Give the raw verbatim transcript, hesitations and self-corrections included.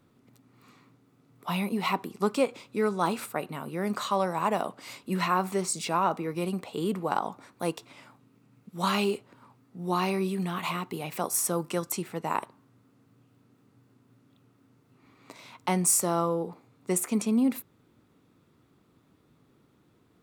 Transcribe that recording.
Why aren't you happy? Look at your life right now. You're in Colorado. You have this job. You're getting paid well. Like, why, why are you not happy? I felt so guilty for that. And so this continued.